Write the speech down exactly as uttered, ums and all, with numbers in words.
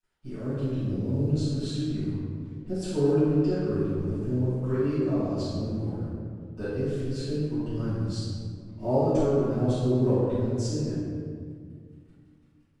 He argued in the loneliness of the studio, henceforward to be decorated with a film of grey gauze in one corner, that if his fate were blindness, all the Turpin household would all commence seeing it.